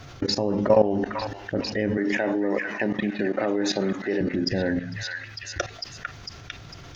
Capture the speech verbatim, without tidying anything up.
solid gold once every traveler attempting to recover some didn't return.